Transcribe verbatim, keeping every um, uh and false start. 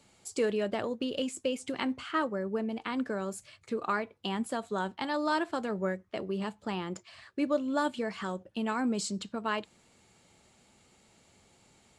studio that will be a space to empower women and girls through art and self-love and a lot of other work that we have planned. We would love your help in our mission to provide